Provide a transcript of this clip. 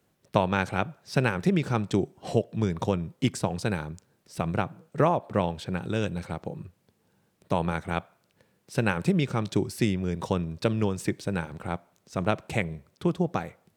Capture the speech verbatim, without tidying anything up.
ต่อมาครับสนามที่มีความจุ หกหมื่น คนอีกสองสนามสำหรับรอบรองชนะเลิศนะครับผมต่อมาครับสนามที่มีความจุ สี่หมื่น คนจำนวนสิบสนามครับสำหรับแข่งทั่วๆไป